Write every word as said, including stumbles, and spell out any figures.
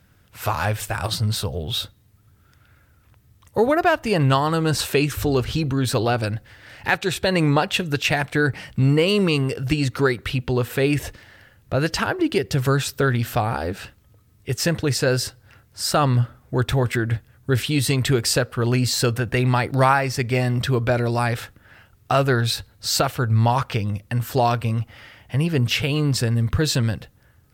five thousand souls. Or what about the anonymous faithful of Hebrews eleven? After spending much of the chapter naming these great people of faith, by the time you get to verse thirty-five, it simply says, some were tortured, refusing to accept release so that they might rise again to a better life. Others suffered mocking and flogging, and even chains and imprisonment.